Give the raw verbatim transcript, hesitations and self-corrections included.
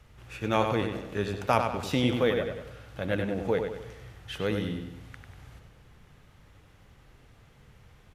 宣道会这是大埔信义会的，在那里牧会，所以